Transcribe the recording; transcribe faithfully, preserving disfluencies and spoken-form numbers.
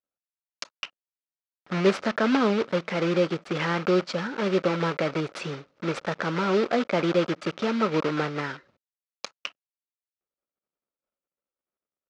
Mister Kamau aikarĩire gĩtĩ handũ nja agĩthoma ngathĩti. Mister Kamau aikarĩire gĩtĩ kĩa magũrũ mana.